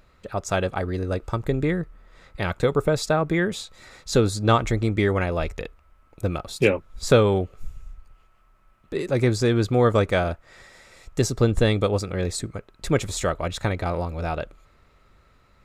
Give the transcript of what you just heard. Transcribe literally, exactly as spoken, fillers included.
outside of I really like pumpkin beer and Oktoberfest style beers. So it's not drinking beer when I liked it the most. Yeah. So it, like it was, it was more of like a discipline thing, but wasn't really too much, too much of a struggle. I just kind of got along without it.